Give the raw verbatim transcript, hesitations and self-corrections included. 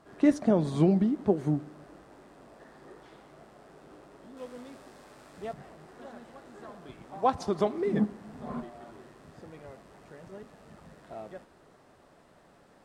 Qu'est-ce qu'un zombie pour vous? Yep. What's a zombie? Something I would translate? Uh, yep.